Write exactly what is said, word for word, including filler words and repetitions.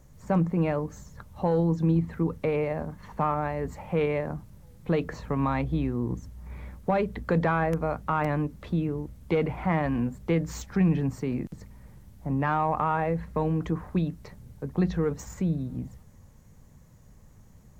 Something else hauls me through air, thighs, hair, flakes from my heels. White Godiva, iron peel, dead hands, dead stringencies. And now I foam to wheat, a glitter of seas.